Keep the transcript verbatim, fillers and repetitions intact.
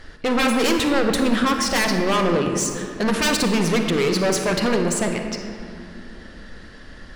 It was the interval between Hochstadt and Ramillies, and the first of these victories was foretelling the second.